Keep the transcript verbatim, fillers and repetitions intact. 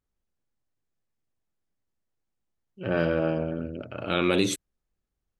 آه، انا ماليش